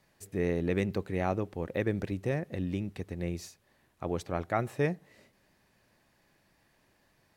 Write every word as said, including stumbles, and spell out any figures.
del evento creado por Eventbrite, el link que tenéis a vuestro alcance.